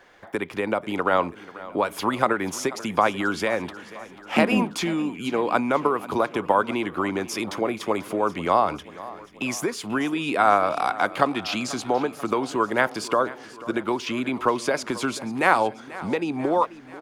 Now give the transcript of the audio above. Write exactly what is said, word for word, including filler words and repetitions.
that it could end up being around, what, three hundred sixty by year's end, heading to, you know, a number of collective bargaining agreements in twenty twenty-four and beyond. Is this really uh, a come-to-Jesus moment for those who are going to have to start the negotiating process? Because there's now many more